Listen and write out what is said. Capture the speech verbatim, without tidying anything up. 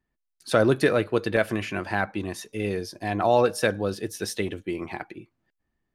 So I looked at like what the definition of happiness is, and all it said was it's the state of being happy.